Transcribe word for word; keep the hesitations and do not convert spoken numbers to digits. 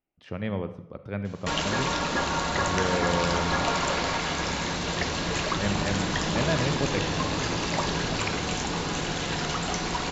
שונים, אבל הטרנדים אותם שונים. אין להם אין פרוטקט.